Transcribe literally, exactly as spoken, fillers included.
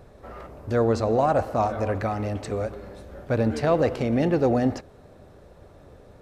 There was a lot of thought that had gone into it, but until they came into the wind